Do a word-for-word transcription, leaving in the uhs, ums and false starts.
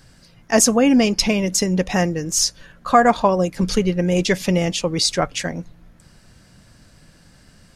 As a way to maintain its independence, Carter-Hawley completed a major financial restructuring.